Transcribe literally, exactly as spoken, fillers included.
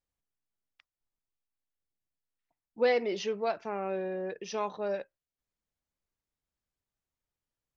Ouais, mais je vois, enfin, euh, genre, euh,